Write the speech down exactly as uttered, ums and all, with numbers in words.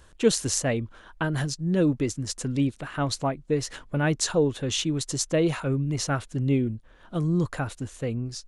just the same, Anne has no business to leave the house like this when I told her she was to stay home this afternoon and look after things.